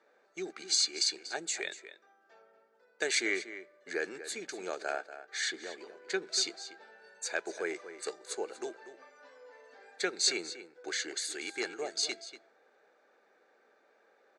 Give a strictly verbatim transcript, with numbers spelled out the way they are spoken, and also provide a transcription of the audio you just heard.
又比谐星安全。但是人最重要的是要有正信，才不会走错了路。正信不是随便乱信。